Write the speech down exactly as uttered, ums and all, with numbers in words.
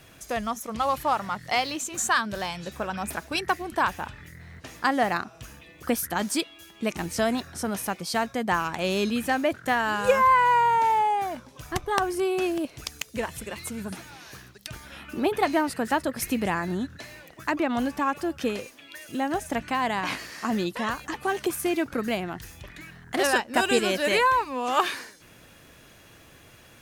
Questo è il nostro nuovo format, Alice in Soundland, con la nostra quinta puntata. Allora, quest'oggi le canzoni sono state scelte da Elisabetta. Yeah! Applausi! Grazie, grazie, viva me. Mentre abbiamo ascoltato questi brani, abbiamo notato che la nostra cara amica ha qualche serio problema. Adesso eh beh, capirete. Non esageriamo!